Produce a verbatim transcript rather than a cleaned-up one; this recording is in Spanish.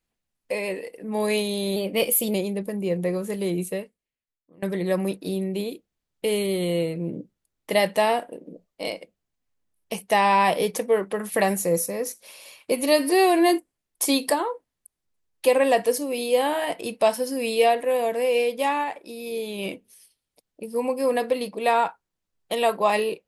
eh, muy de cine independiente, como se le dice, una película muy indie. eh, trata, eh, está hecha por, por franceses y trata de una chica que relata su vida y pasa su vida alrededor de ella y es como que una película en la cual